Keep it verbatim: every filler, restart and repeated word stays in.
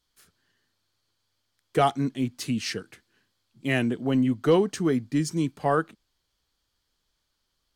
gotten a t-shirt. And when you go to a Disney park,